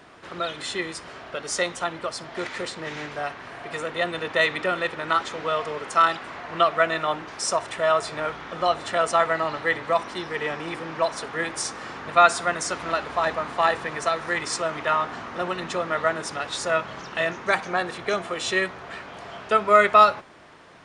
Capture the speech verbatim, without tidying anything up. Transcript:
promoting shoes, but at the same time you've got some good cushioning in there, because at the end of the day we don't live in a natural world all the time. We're not running on soft trails, you know. A lot of the trails I run on are really rocky, really uneven, lots of roots. If I was to run in something like the five on five fingers, that would really slow me down and I wouldn't enjoy my run as much. So I recommend, if you're going for a shoe, don't worry about